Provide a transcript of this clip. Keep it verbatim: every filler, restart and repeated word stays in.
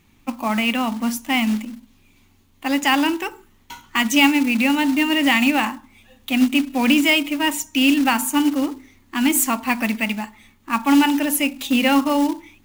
कड़ाईर अवस्था एमती। ताले चलतु आज आम वीडियो माध्यम रे जानिबा केमती पड़ी जाइथिबा स्टील बासन को आमे सफा करि परिबा। आपण मानकर से क्षीर हो